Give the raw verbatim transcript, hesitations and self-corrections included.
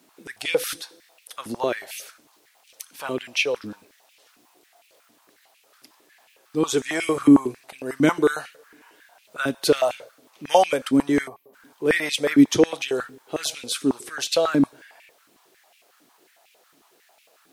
the gift of life found in children. Those of you who can remember that uh, moment when you ladies maybe told your husbands for the first time,